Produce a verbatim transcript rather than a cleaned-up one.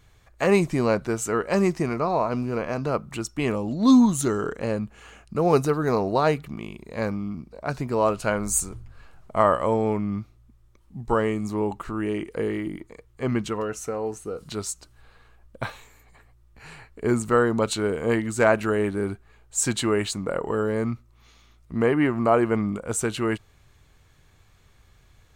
anything like this or anything at all, I'm going to end up just being a loser and no one's ever going to like me. And I think a lot of times our own brains will create a image of ourselves that just is very much a, an exaggerated situation that we're in. Maybe not even a situation